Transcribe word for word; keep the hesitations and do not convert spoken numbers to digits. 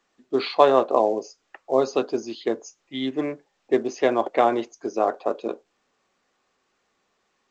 Sieht bescheuert aus, äußerte sich jetzt Steven, der bisher noch gar nichts gesagt hatte.